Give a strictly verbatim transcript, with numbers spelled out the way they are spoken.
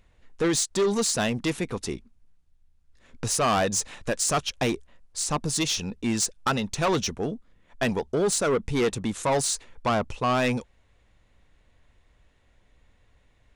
there is still the same difficulty. Besides that such a supposition is unintelligible, and will also appear to be false by applying